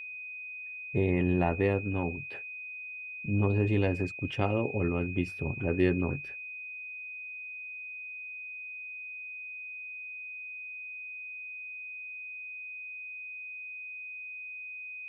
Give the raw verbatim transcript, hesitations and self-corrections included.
Eh, la Death Note. No sé si la has escuchado o lo has visto, la Death Note.